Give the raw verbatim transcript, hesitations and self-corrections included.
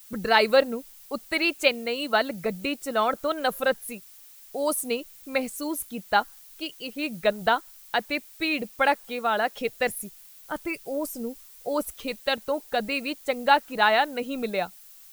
Driver ਨੂੰ ਉੱਤਰੀ ਚੇਨਈ ਵੱਲ ਗੱਡੀ ਚੱਲਾਉਣ ਤੋਂ ਨਫ਼ਰਤ ਸੀ। ਉਸ ਨੇ ਮਹਿਸੂਸ ਕੀਤਾ ਕਿ ਇਹ ਗੰਦਾ ਅਤੇ ਭੀੜ ਭੜੱਕੇ ਵਾਲਾ ਖੇਤਰ ਸੀ ਅਤੇ ਉਸ ਨੂੰ ਉਸ ਖੇਤਰ ਤੋਂ ਕਦੇ ਵੀ ਚੰਗਾ ਕਿਰਾਇਆ ਨਹੀਂ ਮਿਲਿਆ।